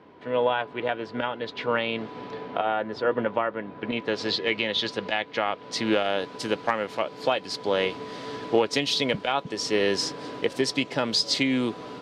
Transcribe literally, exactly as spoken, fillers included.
In real life, we'd have this mountainous terrain uh, and this urban environment beneath us. Is, again, it's just a backdrop to uh, to the primary flight display. But what's interesting about this is if this becomes too